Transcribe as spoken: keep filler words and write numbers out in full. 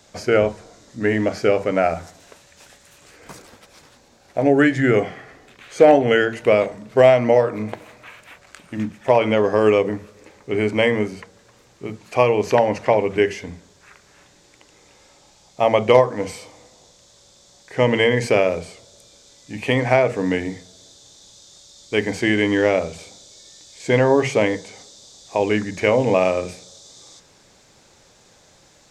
Myself, me, myself, and I. I'm going to read you a song lyrics by Brian Martin. You've probably never heard of him, but his name is, the title of the song is called Addiction. I'm a darkness, come in any size. You can't hide from me. They can see it in your eyes. Sinner or saint, I'll leave you telling lies.